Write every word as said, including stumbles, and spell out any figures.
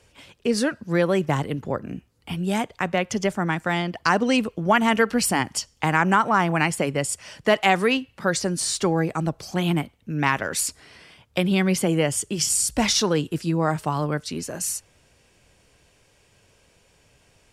isn't really that important. And yet, I beg to differ, my friend. I believe one hundred percent, and I'm not lying when I say this, that every person's story on the planet matters. And hear me say this, especially if you are a follower of Jesus.